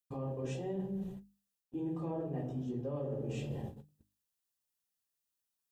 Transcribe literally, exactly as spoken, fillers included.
کار باشه این کار نتیجه دار بشه.